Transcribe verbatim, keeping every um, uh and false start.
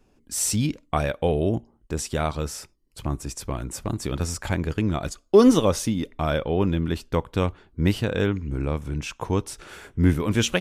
C I O des Jahres zweitausendzweiundzwanzig. Und das ist kein geringer als unserer C I O, nämlich Doktor Michael Müller-Wünsch, kurz Müwe. Und wir sprechen